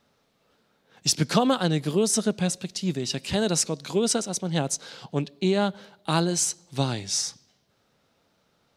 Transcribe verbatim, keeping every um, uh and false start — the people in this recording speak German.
Ich bekomme eine größere Perspektive. Ich erkenne, dass Gott größer ist als mein Herz und er alles weiß.